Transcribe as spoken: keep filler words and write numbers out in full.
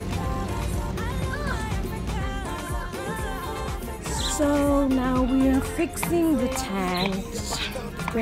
So now we are fixing the tanks.